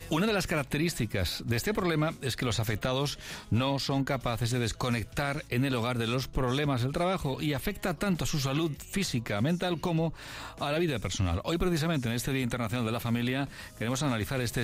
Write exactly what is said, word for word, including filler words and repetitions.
Una de las características de este problema es que los afectados no son capaces de desconectar en el hogar de los problemas del trabajo y afecta tanto a su salud física, mental como a la vida personal. Hoy, precisamente en este Día Internacional de la Familia, queremos analizar este